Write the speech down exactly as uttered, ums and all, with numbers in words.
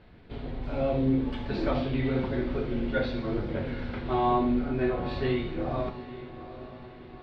Um, discuss with you whether we're going to put them in the dressing room. Okay. Um, and then obviously. Uh,